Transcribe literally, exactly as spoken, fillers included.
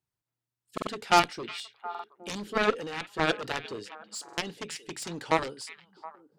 Filter cartridge, inflow and outflow adapters, span fix fixing collars,